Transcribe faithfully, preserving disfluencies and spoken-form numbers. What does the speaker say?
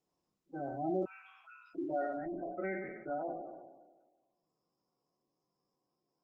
The honorable environment operates the